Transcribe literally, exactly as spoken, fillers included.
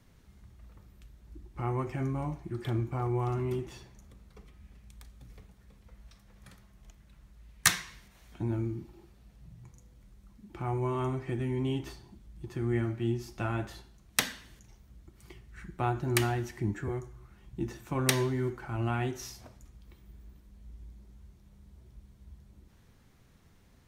power cable, you can power on it, and then power on heater unit, it will be start button lights control. It follow your car lights.